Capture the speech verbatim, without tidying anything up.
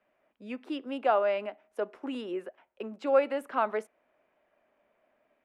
You keep me going, so please enjoy this conversation.